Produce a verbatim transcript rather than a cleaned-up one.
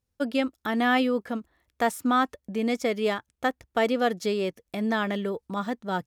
ആരോഗ്യം അനായൂഖം തസ്മാത് ദിനചര്യ തത് പരിവർജ്ജയേത് എന്നാണല്ലോ മഹദ് വാക്യം.